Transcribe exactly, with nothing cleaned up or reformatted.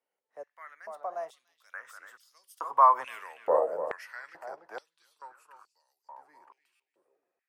Het Parlementspaleis in Boekarest is het grootste gebouw in Europa en waarschijnlijk het derde grootste gebouw in de wereld.